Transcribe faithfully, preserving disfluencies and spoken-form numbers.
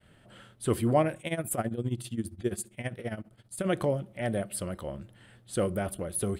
So if you want an and sign, you'll need to use this and amp, semicolon, and amp, semicolon. So that's why. So